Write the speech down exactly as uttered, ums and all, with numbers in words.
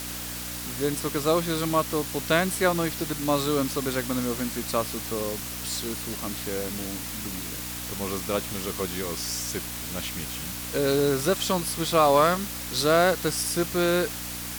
Więc okazało się, że ma to potencjał, no i wtedy marzyłem sobie, że jak będę miał więcej czasu, to przysłucham się mu dłużej. To może zdradźmy, że chodzi o syp na śmieci. Yy, zewsząd słyszałem, że te sypy